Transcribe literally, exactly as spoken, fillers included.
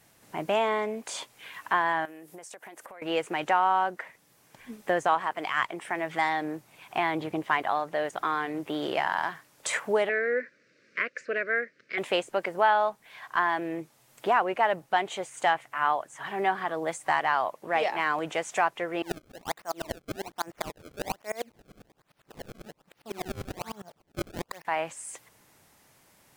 my band. Um, Mister Prince Corgi is my dog. Those all have an at in front of them. And you can find all of those on the uh, Twitter, X, whatever, and Facebook as well. Um, yeah, we got a bunch of stuff out, so I don't know how to list that out right yeah. now. We just dropped a remix with Sacrifice.